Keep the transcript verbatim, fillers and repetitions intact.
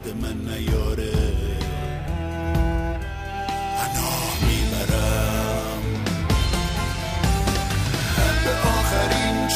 به آخرین